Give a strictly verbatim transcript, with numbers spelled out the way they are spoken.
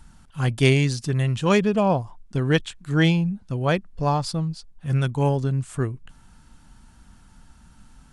I gazed and enjoyed it all, the rich green, the white blossoms, and the golden fruit.